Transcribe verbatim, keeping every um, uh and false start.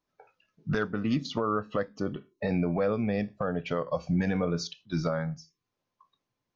Their beliefs were reflected in the well-made furniture of minimalist designs.